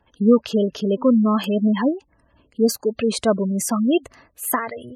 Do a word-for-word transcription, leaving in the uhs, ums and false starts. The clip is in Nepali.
यो खेल खेलेको नहेर्ने है। यसको पृष्ठभूमि संगीत साह्रै